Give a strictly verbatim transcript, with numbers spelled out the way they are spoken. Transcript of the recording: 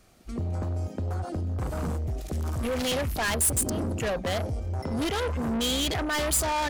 You made a five sixteenths drill bit. You don't need a miter saw